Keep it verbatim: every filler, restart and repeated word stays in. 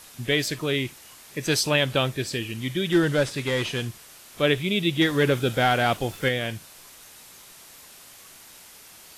Basically, it's a slam dunk decision. You do your investigation, but if you need to get rid of the bad Apple fan,